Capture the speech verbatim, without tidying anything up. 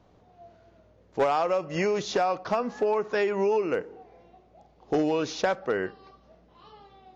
For out of you shall come forth a ruler, who will shepherd